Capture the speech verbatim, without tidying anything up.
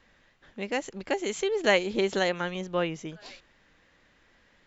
because because it seems like he's like a mummy's boy, you see.